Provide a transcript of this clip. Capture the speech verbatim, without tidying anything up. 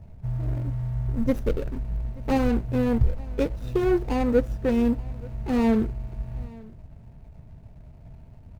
this video. Um, and it shows on the screen um,